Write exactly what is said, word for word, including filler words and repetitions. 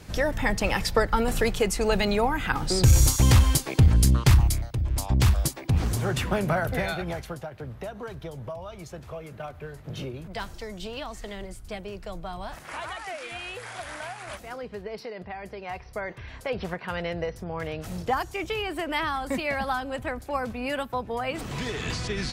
You're a parenting expert on the three kids who live in your house. We're joined by our parenting yeah. expert, Doctor Deborah Gilboa. You said call you Doctor G. Doctor G, also known as Debbie Gilboa. Hi, Doctor G. Hello. Family physician and parenting expert. Thank you for coming in this morning. Doctor G is in the house here along with her four beautiful boys. This is